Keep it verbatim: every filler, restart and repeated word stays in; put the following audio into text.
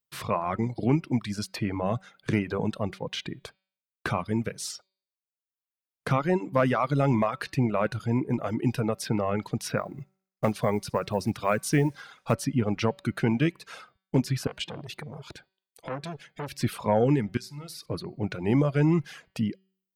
Fragen rund um dieses Thema Rede und Antwort steht. Karin Wess. Karin war jahrelang Marketingleiterin in einem internationalen Konzern. Anfang zweitausenddreizehn hat sie ihren Job gekündigt und sich selbstständig gemacht. Heute hilft sie Frauen im Business, also Unternehmerinnen, die